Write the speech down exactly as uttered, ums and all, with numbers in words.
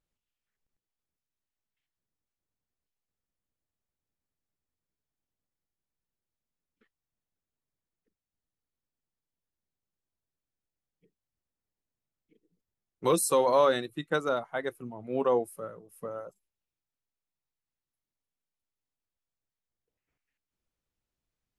بص هو اه يعني في كذا حاجة في المعمورة وفي, وفي